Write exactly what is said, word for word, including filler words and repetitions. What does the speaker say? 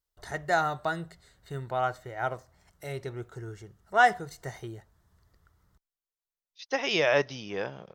تحداها بانك في مباراة في عرض إيه دبليو Collision. رأيك افتتاحية؟ افتتاحية عادية